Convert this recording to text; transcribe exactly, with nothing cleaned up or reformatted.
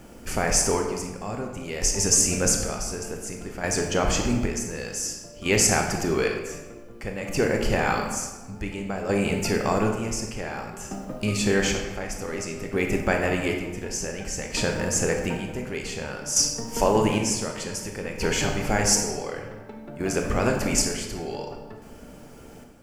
File stored using AutoDS is a seamless process that simplifies your dropshipping business. Here's how to do it. Connect your accounts. Begin by logging into your AutoDS account. Ensure your Shopify store is integrated by navigating to the settings section and selecting integrations. Follow the instructions to connect your Shopify store. Use the product research tool.